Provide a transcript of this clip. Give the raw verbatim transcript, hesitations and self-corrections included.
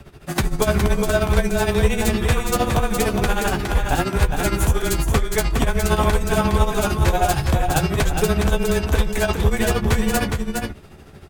Только буря, буря, буря.